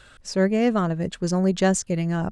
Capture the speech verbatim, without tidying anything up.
Sergey Ivanovich was only just getting up.